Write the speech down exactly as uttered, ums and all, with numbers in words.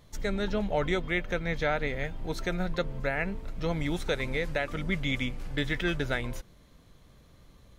इसके अंदर जो हम ऑडियो अपग्रेड करने जा रहे हैं उसके अंदर जब ब्रांड जो हम यूज़ करेंगे that will be D D, digital designs.